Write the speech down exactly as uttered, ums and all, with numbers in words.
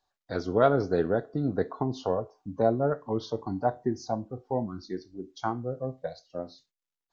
As well as directing the consort, Deller also conducted some performances with chamber orchestras.